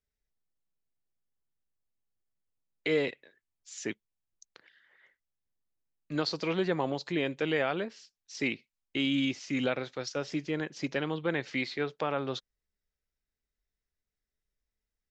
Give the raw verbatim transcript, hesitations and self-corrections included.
Eh, sí. Nosotros le llamamos clientes leales, sí. Y si la respuesta es sí tiene, sí tenemos beneficios para los